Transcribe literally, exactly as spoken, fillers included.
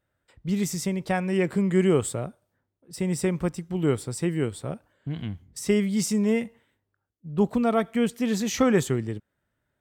Birisi seni kendine yakın görüyorsa, seni sempatik buluyorsa, seviyorsa, Hı-hı. sevgisini dokunarak gösterirse şöyle söylerim.